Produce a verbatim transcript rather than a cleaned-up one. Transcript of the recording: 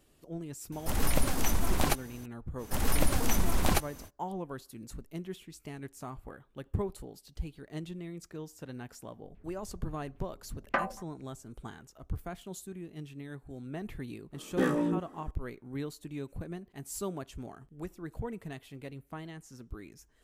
only a small percentage of learning in our program. It provides all of our students with industry standard software like Pro Tools to take your engineering skills to the next level. We also provide books with excellent lesson plans, a professional studio engineer who will mentor you and show you how to operate real studio equipment, and so much more. With the Recording Connection, getting finance is a breeze.